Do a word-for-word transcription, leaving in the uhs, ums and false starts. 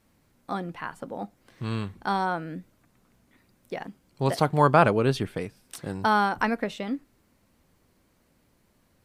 unpassable. Mm. Um, yeah. Well, let's talk more about it. What is your faith? And... Uh, I'm a Christian.